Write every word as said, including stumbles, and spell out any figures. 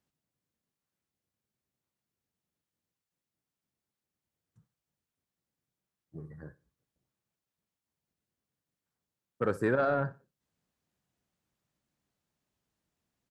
Ajá. Pero sí da,